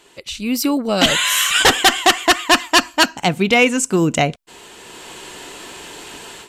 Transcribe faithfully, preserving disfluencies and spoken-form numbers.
Use your words. Every day is a school day.